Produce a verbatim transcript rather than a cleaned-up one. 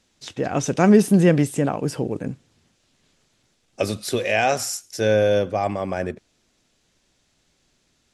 Also da müssen Sie ein bisschen ausholen. Also zuerst äh, war mal meine